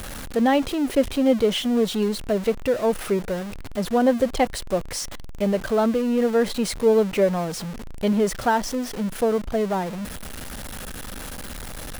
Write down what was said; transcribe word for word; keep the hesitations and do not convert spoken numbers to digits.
The nineteen fifteen edition was used by Victor O. Freeburg as one of the textbooks in the Columbia University School of Journalism in his classes in photoplay writing.